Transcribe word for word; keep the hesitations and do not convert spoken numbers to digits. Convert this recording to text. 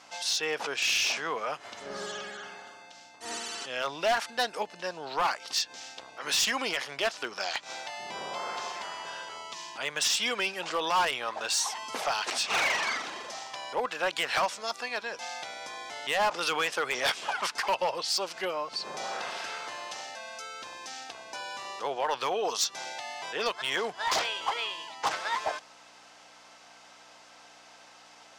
say for sure. Yeah, left and then up and then right. I'm assuming I can get through there. I'm assuming and relying on this fact. Oh, did I get health from that thing? I did. Yeah, but there's a way through here. Of course, of course. Oh, what are those? They look new.